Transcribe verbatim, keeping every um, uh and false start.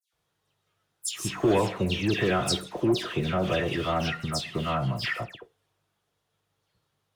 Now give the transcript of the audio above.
Zuvor fungierte er als Co-Trainer bei der iranischen Nationalmannschaft.